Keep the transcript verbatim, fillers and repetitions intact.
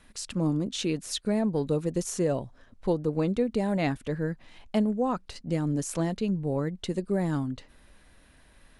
Next moment she had scrambled over the sill, pulled the window down after her, and walked down the slanting board to the ground.